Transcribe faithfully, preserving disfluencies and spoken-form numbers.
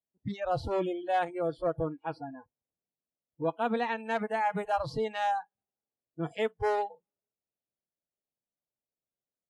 في رسول الله أسوة حسنة. وقبل أن نبدأ بدرسنا نحب